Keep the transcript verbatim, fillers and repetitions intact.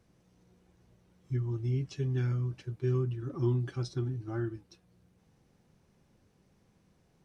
You will need to know to build your own custom environment.